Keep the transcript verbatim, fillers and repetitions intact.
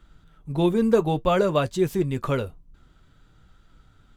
गोविंद गोपाळ वाचेसी निखळ।